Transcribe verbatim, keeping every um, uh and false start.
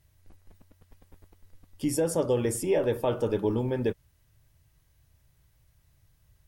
Quizás adolecía de falta de volumen de